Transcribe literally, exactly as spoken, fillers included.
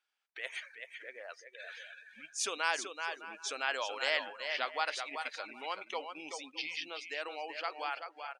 Pega, pega, pega essa, pega essa. No dicionário, dicionário, no dicionário Aurélio, jaguara significa nome que alguns indígenas deram ao jaguar,